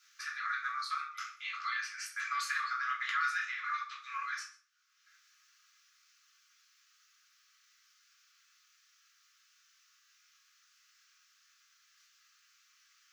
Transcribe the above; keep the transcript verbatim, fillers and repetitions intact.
libro de Amazon y pues, este, no sé, o sea, de lo que llevas del libro, ¿tú cómo lo ves?